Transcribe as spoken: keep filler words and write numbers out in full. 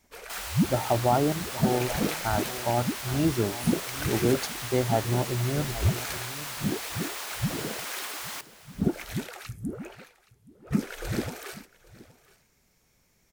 The Hawaiian host had caught measles, to which they had no immunity.